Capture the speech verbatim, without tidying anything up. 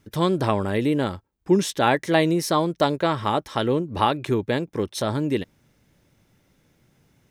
Marathon धांवडायली ना, पूण start लायनी सावन तांकां हात हालोवन भाग घेवप्यांक प्रोत्साहन दिलें.